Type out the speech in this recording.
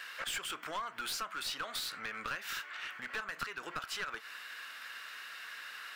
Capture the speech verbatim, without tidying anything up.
Sur ce point, de simples silences, même brefs, lui permettraient de repartir avec...